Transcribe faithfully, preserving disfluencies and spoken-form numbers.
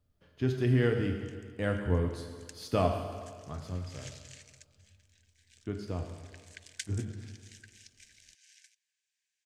Just to hear the, air quotes, stuff my son says. Good stuff. Good